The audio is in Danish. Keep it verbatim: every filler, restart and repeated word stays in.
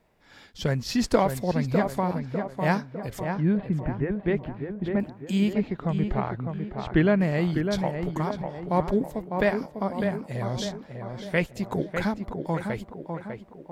Så en sidste opfordring en sidste herfra herfra er at få givet sin billet væk, hvis man ikke kan komme i parken. Spillerne er i et travlt program og har brug for hver og en af os. Rigtig god kamp og rigtig